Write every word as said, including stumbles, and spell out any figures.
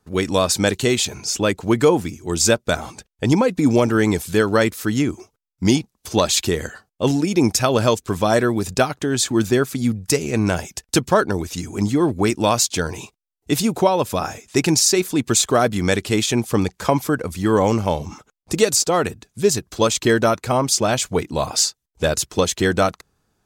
weight loss medications like Wegovy or Zepbound, and you might be wondering if they're right for you. Meet PlushCare, a leading telehealth provider with doctors who are there for you day and night to partner with you in your weight loss journey. If you qualify, they can safely prescribe you medication from the comfort of your own home. To get started, visit plushcare.com slash weight loss. That's plushcare dot com.